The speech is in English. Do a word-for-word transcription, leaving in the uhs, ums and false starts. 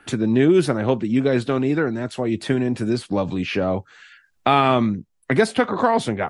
to the news, and I hope that you guys don't either, and that's why you tune into this lovely show. Um, I guess Tucker Carlson got